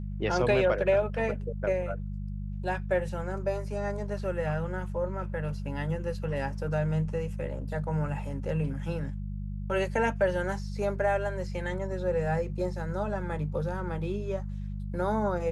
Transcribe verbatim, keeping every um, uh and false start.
Y eso Aunque me yo parece creo que, que las personas ven cien años de soledad de una forma, pero cien años de soledad es totalmente diferente a como la gente lo imagina. Porque es que las personas siempre hablan de cien años de soledad y piensan, no, las mariposas amarillas, no, eh,